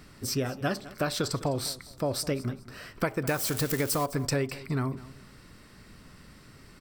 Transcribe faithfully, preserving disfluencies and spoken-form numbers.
Yeah, that's that's just a false false statement. In fact, the death certificates often take, you know,